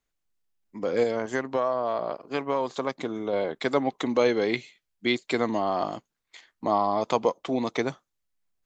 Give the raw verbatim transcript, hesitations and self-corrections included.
بقى غير بقى غير بقى قلت لك ال... كده ممكن بقى يبقى ايه، بيت كده مع مع طبق تونة كده.